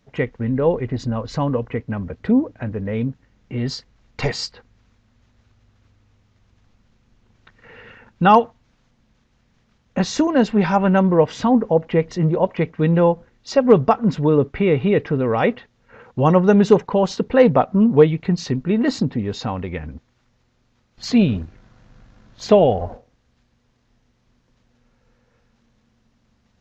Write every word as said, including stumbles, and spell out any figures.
object window, it is now sound object number two, and the name is test. Now, as soon as we have a number of sound objects in the object window, several buttons will appear here to the right. One of them is, of course, the play button, where you can simply listen to your sound again. See, saw.